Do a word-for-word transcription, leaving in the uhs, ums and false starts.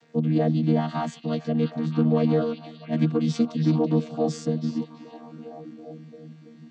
Obligé de la race pour réclamer plus de moyens. Il y a des policiers qui demandent aux Français.